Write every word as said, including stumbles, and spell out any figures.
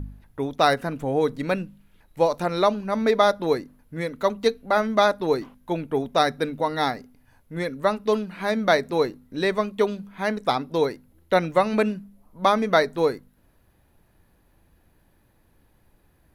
trú tại thành phố Hồ Chí Minh, Võ Thành Long năm mươi ba tuổi, Nguyễn Công Chức ba mươi ba tuổi, cùng trú tại tỉnh Quảng Ngãi, Nguyễn Văn Tuân hai mươi bảy tuổi, Lê Văn Trung hai mươi tám tuổi, Trần Văn Minh ba mươi bảy tuổi,